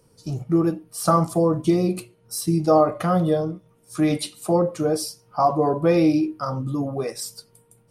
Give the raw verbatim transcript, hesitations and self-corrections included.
Included Sanford Lake, Cedar Canyon, Fridge Fortress, Harbor Bay, and Blue West.